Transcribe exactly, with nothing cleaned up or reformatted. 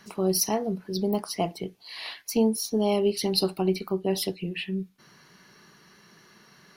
for asylum has been accepted, since they are victims of political persecution.